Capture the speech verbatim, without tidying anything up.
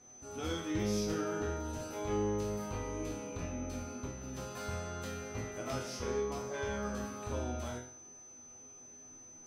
dirty shirt, mm-hmm. and I shave my hair and comb my